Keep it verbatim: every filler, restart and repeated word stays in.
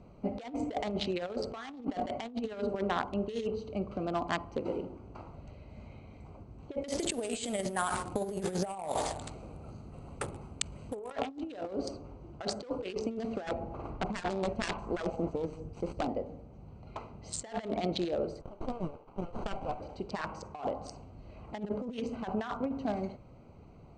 against the N G Os, finding that the N G Os were not engaged in criminal activity. Yet the situation is not fully resolved. Four N G Os are still facing the threat of having their tax licenses suspended. Seven N G Os continue to be subject to tax audits, and the police have not returned